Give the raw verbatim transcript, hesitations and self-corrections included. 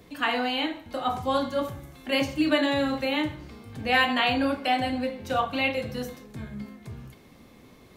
खाए हुए हैं तो ऑफकोर्स जो फ्रेशली बने हुए होते हैं दे आर नाइन और ten and with chocolate is just